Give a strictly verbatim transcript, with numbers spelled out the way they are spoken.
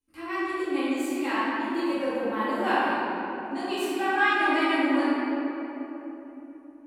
नोंथाङा गिदिंनायनि सिगां इन्डिकेटरखौ मानो होआखै? नों एसेब्ला नायनो नायनांगौमोन।